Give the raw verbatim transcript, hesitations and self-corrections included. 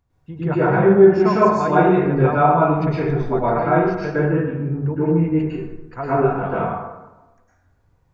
Die geheime Bischofsweihe in der damaligen Tschechoslowakei spendete ihm Dominik Kallada.